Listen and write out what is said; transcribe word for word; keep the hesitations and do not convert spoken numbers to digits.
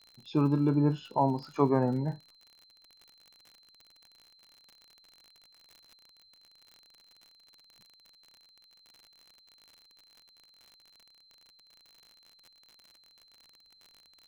sürdürülebilir olması çok önemli.